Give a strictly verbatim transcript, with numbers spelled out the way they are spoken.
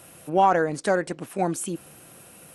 water and started to perform C